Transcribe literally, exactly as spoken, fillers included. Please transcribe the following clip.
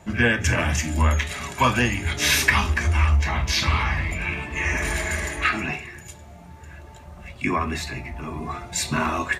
Their dirty work while they skulk about outside. Truly, you are mistaken, oh Smaug.